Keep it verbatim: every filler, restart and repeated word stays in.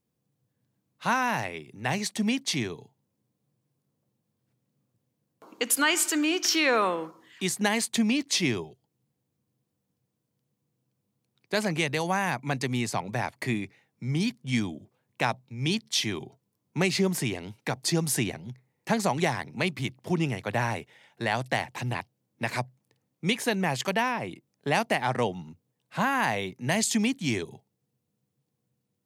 Hi, nice to meet you. It's nice to meet you. It's nice to meet you. จะสังเกตได้ว่ามันจะมีสองแบบคือ meet you กับ meet you ไม่เชื่อมเสียงกับเชื่อมเสียงทั้งสองอย่างไม่ผิดพูดยังไงก็ได้แล้วแต่ถนัดนะครับ mix and match ก็ได้แล้วแต่อารมณ์ Hi, nice to meet you.